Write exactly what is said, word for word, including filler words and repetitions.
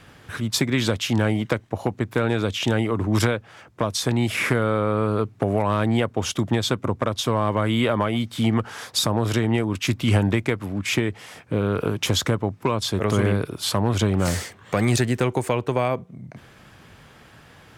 Chlíci, když začínají, tak pochopitelně začínají od hůře placených e, povolání a postupně se propracovávají a mají tím samozřejmě určitý handicap vůči e, české populaci. Rozumím. To je samozřejmé. Paní ředitelko Faltová,